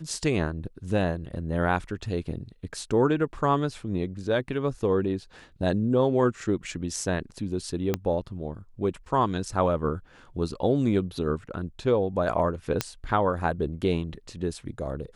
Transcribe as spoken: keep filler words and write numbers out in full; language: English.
stand then and thereafter taken, extorted a promise from the executive authorities that no more troops should be sent through the city of Baltimore, which promise, however, was only observed until by artifice power had been gained to disregard it.